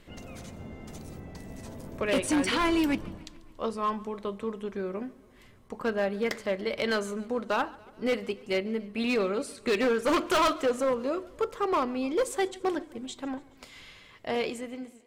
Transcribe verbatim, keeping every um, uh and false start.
Buraya geldik. O zaman burada durduruyorum. Bu kadar yeterli. En azından burada ne dediklerini biliyoruz. Görüyoruz. Altta alt yazı oluyor. Bu tamamıyla saçmalık demiş. Tamam. Ee, izlediğiniz